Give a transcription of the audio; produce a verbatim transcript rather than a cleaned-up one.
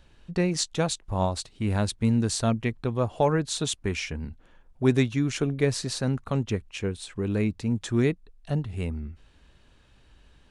Days just past he has been the subject of a horrid suspicion, with the usual guesses and conjectures relating to it and him.